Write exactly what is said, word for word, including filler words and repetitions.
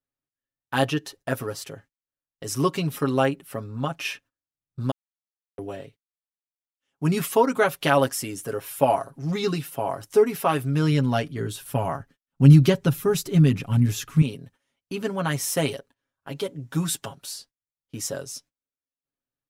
Ajit Everester is looking for light from much, much away. When you photograph galaxies that are far, really far, thirty-five million light years far, when you get the first image on your screen, even when I say it, I get goosebumps, he says.